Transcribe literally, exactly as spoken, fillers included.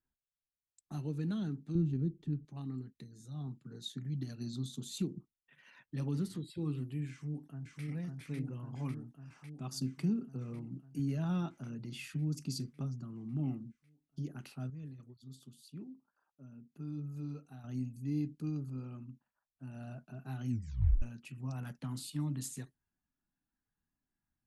En revenant un peu, je vais te prendre notre exemple, celui des réseaux sociaux. Les réseaux sociaux aujourd'hui jouent un très très grand rôle parce que euh, il y a euh, des choses qui se passent dans le monde qui, à travers les réseaux sociaux, euh, peuvent arriver, peuvent euh, euh, arriver, euh, tu vois, à l'attention de certains.